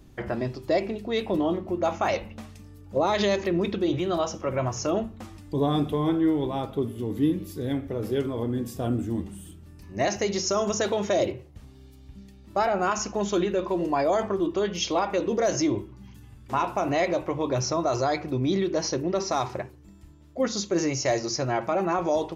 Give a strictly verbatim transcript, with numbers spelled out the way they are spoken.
Departamento Técnico e Econômico da FAEP. Olá, Jeffrey, muito bem-vindo à nossa programação. Olá, Antônio, olá a todos os ouvintes, é um prazer novamente estarmos juntos. Nesta edição você confere: Paraná se consolida como o maior produtor de tilápia do Brasil. Mapa nega a prorrogação das A R C do milho da segunda safra. Cursos presenciais do Senar Paraná voltam